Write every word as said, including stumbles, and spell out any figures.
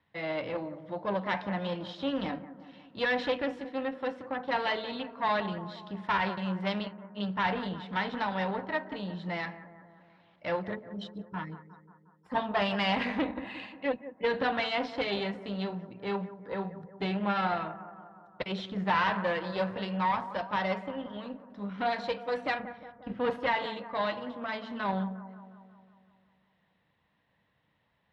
É, eu vou colocar aqui na minha listinha. E eu achei que esse filme fosse com aquela Lily Collins, que faz Emily em Paris, mas não, é outra atriz, né? É outra atriz que faz. Também, né? Eu, eu também achei, assim, eu, eu, eu dei uma pesquisada e eu falei, nossa, parece muito. Achei que fosse a, que fosse a Lily Collins, mas não.